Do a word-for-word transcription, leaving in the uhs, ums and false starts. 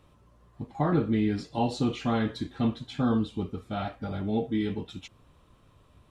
A part of me is also trying to come to terms with the fact that I won't be able to